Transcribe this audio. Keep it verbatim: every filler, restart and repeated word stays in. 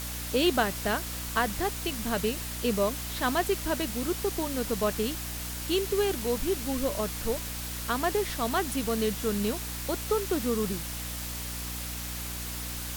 এই বার্তা আধ্যাত্মিকভাবে এবং সামাজিকভাবে গুরুত্বপূর্ণ তো বটেই, কিন্তু এর গভীর গূঢ় অর্থ আমাদের সমাজ জীবনের জন্যেও অত্যন্ত জরুরি।